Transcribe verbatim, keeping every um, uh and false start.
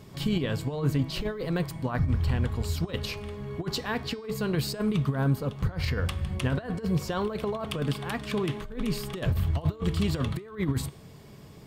key as well as a Cherry M X Black mechanical switch, which actuates under seventy grams of pressure. Now that doesn't sound like a lot, but it's actually pretty stiff, although the keys are very responsive.